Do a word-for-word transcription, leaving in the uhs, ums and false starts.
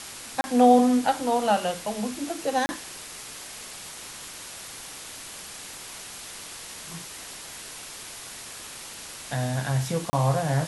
Arnold Arnold là là công bố chính thức chứ ta. À, à siêu khó đó hả?